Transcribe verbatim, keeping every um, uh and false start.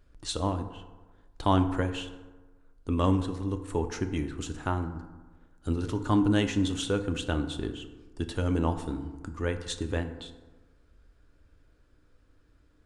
Besides, time pressed, the moment of the looked-for tribute was at hand, and little combinations of circumstances determine often the greatest events.